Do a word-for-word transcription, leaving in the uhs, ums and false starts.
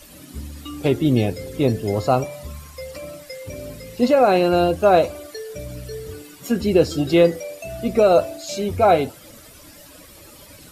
可以避免电灼伤。接下来呢，在刺激的时间，一个膝盖